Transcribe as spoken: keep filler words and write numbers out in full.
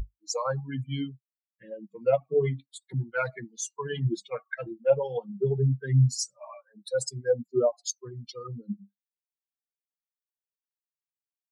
design review. And from that point, coming back in the spring, we start cutting metal and building things uh, and testing them throughout the spring term. And